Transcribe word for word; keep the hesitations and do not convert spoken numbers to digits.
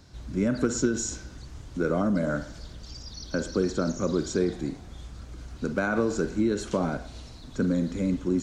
The emphasis that our mayor has placed on public safety, the battles that he has fought to maintain police